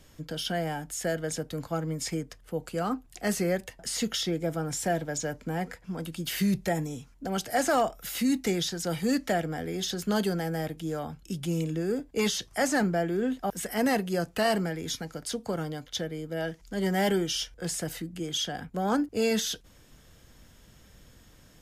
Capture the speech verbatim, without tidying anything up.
mint a saját szervezetünk harminchét fokja, ezért szüksége van a szervezetnek mondjuk így fűteni. De most ez a fűtés, ez a hőtermelés, ez nagyon energiaigénylő, és ezen belül az energiatermelésnek a cukoranyagcserével nagyon erős összefüggése van, és